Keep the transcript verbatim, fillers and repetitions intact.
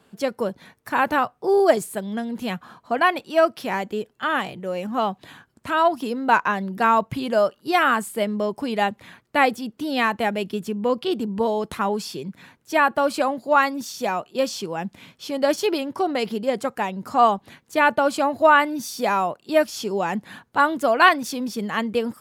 接棍，骹头有诶酸软疼，互咱腰徛伫矮落吼，头晕目暗、熬疲劳、夜神无气力，代志定定袂记，就无记伫无头神，食多上欢笑也受完，想到失眠困袂去，你会足艰苦，食多上欢笑也受完，帮助咱心神安定。